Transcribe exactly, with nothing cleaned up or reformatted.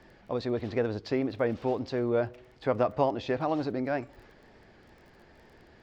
Obviously working together as a team, it's very important to, uh, to have that partnership. How long has it been going?